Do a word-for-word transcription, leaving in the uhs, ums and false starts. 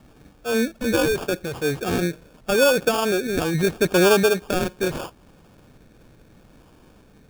um, with other sicknesses. Um, I really found that, you know, just with a little bit of practice,